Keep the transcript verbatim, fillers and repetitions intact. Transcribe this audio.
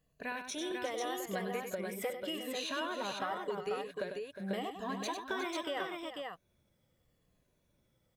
प्राचीन कैलाश मंदिर परिसर के विशाल आकार को देखकर मैं भौंचक्का रह गया।